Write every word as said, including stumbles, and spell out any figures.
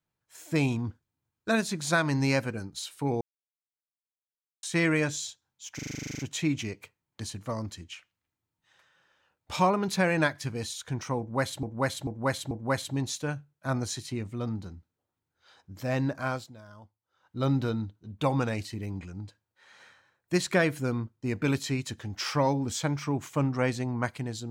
theme, let us examine the evidence for serious strategic disadvantage. Parliamentarian activists controlled Westmore, Westmore, Westmore, Westminster and the City of London. Then, as now, London dominated England. This gave them the ability to control the central fundraising mechanism